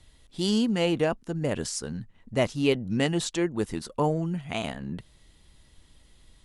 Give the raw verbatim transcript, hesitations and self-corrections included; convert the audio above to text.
He made up the medicine that he administered with his own hand.